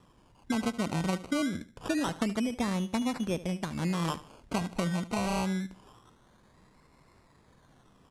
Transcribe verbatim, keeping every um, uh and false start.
มันจะเกิดอะไรขึ้นซึ่งหลายคนก็มีการตั้งข้อสังเกตต่างๆนานาจากผลของการ